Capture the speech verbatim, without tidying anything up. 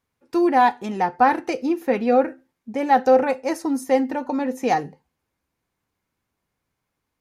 La estructura en la parte inferior de la torre es un centro comercial.